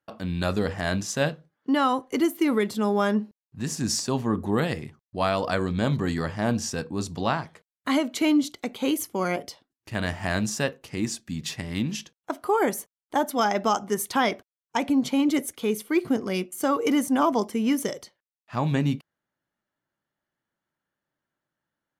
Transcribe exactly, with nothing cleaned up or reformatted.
Another handset? No, it is the original one. This is silver gray, while I remember your handset was black. I have changed a case for it. Can a handset case be changed? Of course. That's why I bought this type. I can change its case frequently, so it is novel to use it. How many